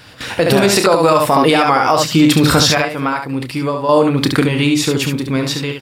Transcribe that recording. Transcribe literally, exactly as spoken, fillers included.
En toen ja. wist ik ook wel van, ja, maar als ik hier iets moet gaan schrijven en maken, moet ik hier wel wonen, moet ik kunnen researchen, moet ik mensen leren